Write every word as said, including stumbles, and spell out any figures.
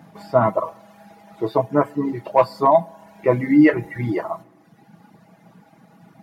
Cindre, soixante-neuf mille trois cents, Caluire et cuire.